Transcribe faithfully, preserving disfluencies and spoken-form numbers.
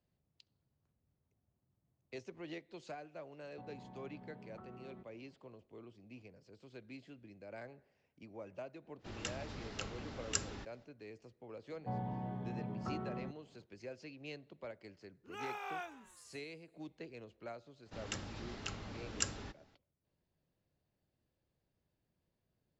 Este proyecto salda una deuda histórica que ha tenido el país con los pueblos indígenas. Estos servicios brindarán igualdad de oportunidades y desarrollo para los habitantes de estas poblaciones. Desde el MISID daremos especial seguimiento para que el proyecto se ejecute en los plazos establecidos en el contrato.